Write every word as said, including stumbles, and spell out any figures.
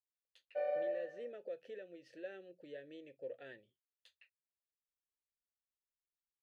Ni lazima kwa kila Muislamu kuiamini Qur'ani.